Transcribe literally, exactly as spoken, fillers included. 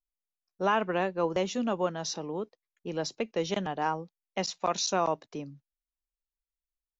L'arbre gaudeix d'una bona salut i l'aspecte general és força òptim.